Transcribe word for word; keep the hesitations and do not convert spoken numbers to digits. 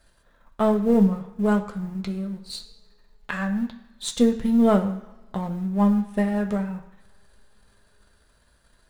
Our warmer welcome deals, and, stooping low on one fair brow,